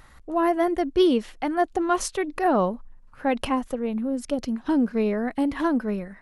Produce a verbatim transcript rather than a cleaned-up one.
"Why then the beef, and let the mustard go," cried Catherine, who was getting hungrier and hungrier.